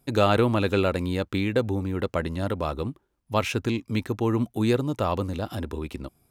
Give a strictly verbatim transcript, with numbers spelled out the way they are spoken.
ഗാരോ മലകൾ അടങ്ങിയ പീഠഭൂമിയുടെ പടിഞ്ഞാറ് ഭാഗം വർഷത്തിൽ മിക്കപ്പോഴും ഉയർന്ന താപനില അനുഭവിക്കുന്നു.